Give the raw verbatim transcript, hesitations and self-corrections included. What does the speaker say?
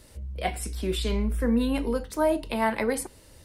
the execution for me looked like. And I recently